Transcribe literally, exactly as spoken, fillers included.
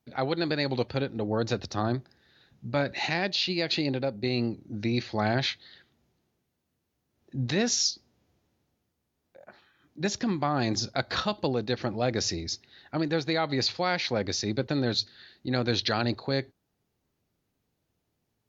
I wouldn't have been able to put it into words at the time, but had she actually ended up being the Flash, this this combines a couple of different legacies. I mean, there's the obvious Flash legacy, but then there's, you know, there's Johnny Quick,